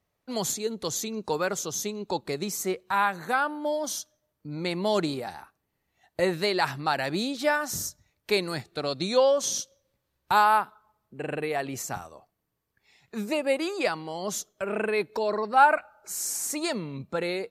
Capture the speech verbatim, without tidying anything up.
Salmo ciento cinco, verso cinco, que dice: hagamos memoria de las maravillas que nuestro Dios ha realizado. Deberíamos recordar siempre